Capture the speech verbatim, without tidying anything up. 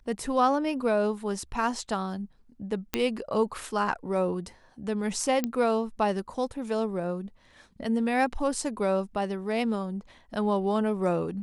The Tuolumne Grove was passed on the Big Oak Flat Road, the Merced Grove by the Coulterville Road, and the Mariposa Grove by the Raymond and Wawona Road.